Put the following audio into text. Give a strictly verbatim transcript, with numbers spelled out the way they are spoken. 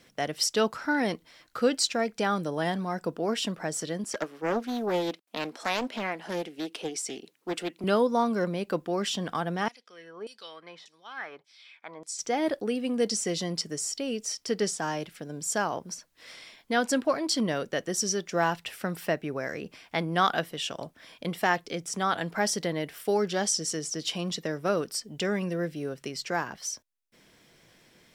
that, if still current, could strike down the landmark abortion precedents of Roe v. Wade and Planned Parenthood v. Casey, which would no longer make abortion automatically illegal nationwide, and instead leaving the decision to the states to decide for themselves. Now, it's important to note that this is a draft from February and not official. In fact, it's not unprecedented for justices to change their votes during the review of these drafts.